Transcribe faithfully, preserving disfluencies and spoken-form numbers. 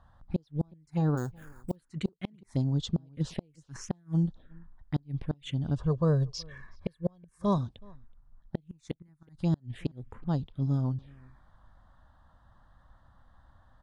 His one terror was to do anything which might efface the sound and impression of her words. His one thought, that he should never again feel quite alone.